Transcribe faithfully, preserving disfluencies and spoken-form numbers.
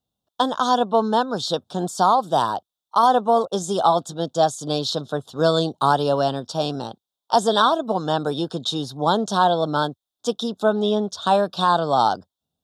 An Audible membership can solve that. Audible is the ultimate destination for thrilling audio entertainment. As an Audible member, you can choose one title a month to keep from the entire catalog.